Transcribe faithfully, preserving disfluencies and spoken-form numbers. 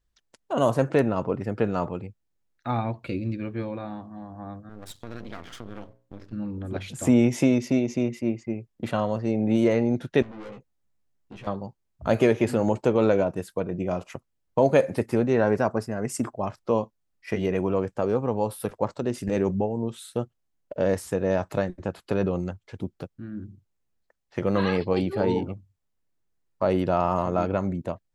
No, no, sempre il Napoli, sempre il Napoli. Ah, ok, quindi proprio la, la squadra di calcio, però non la città. Sì, sì, sì, sì, sì, sì, diciamo, sì, in, in tutte e due, diciamo, anche perché sono molto collegate le squadre di calcio. Comunque, se ti devo dire la verità, poi se ne avessi il quarto, scegliere quello che ti avevo proposto, il quarto desiderio bonus, eh, essere attraente a tutte le donne, cioè tutte. Mm. Secondo me poi fai, fai la, la gran vita.